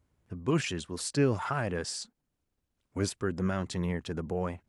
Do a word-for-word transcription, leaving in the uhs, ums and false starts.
"The bushes will still hide us," whispered the mountaineer to the boy.